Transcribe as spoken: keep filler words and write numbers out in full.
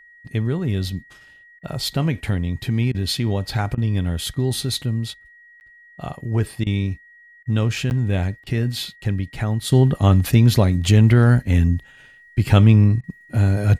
It really is uh, stomach turning to me to see what's happening in our school systems uh, with the notion that kids can be counseled on things like gender and becoming uh,